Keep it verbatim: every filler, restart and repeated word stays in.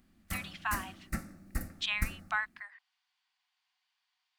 thirty-five. Jerry Barker.